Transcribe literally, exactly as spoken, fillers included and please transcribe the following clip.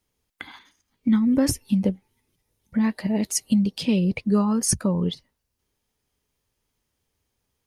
Numbers in the brackets indicate goals scored.